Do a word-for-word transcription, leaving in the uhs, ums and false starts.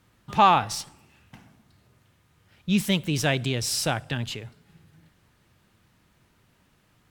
Pause. You think these ideas suck, don't you?